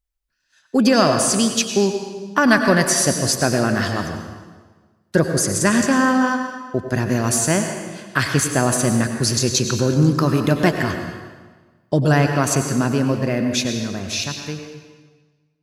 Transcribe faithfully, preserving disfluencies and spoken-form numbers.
Udělala svíčku a nakonec se postavila na hlavu. Trochu se zahřála, upravila se a chystala se na kus řeči k vodníkovi do pekla. Oblékla si tmavě modré mušelinové šaty,